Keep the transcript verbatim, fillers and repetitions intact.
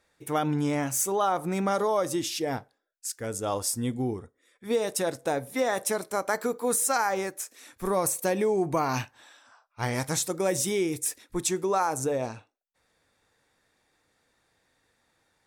«Во мне славный морозище!» — сказал Снегур. «Ветер-то, ветер-то так и кусает! Просто любо! А это что глазеет, пучеглазая?»